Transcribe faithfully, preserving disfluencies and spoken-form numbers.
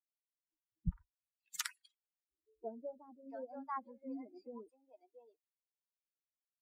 拯救大兵瑞恩是一部经典的电影。